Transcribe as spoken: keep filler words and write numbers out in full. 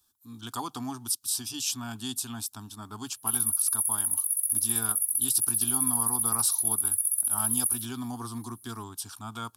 Для кого-то может быть специфичная деятельность, там, не знаю, добычи полезных ископаемых, где есть определенного рода расходы, они определенным образом группируются, их надо